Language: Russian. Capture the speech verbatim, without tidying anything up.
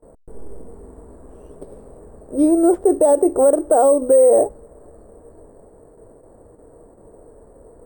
девяносто пятый квартал d